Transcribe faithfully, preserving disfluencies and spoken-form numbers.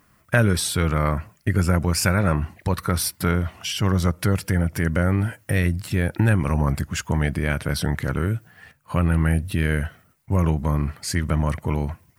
Először a Igazából Szerelem podcast sorozat történetében egy nem romantikus komédiát veszünk elő, hanem egy valóban szívbe markoló